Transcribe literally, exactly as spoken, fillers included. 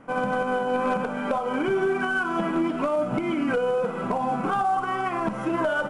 Dans une nuit tranquille, on traversait la